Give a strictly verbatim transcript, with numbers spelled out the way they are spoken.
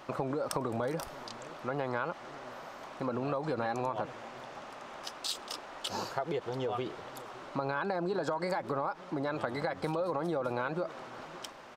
Không được không được mấy đâu, nó nhanh ngán lắm. Nhưng mà đúng nấu kiểu này ăn ngon thật. Khác biệt với nhiều vị. Mà ngán này em nghĩ là do cái gạch của nó, mình ăn phải cái gạch cái mỡ của nó nhiều là ngán chưa.